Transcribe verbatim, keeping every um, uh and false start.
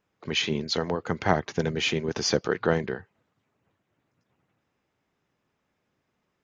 machines are more compact than a machine with a separate grinder.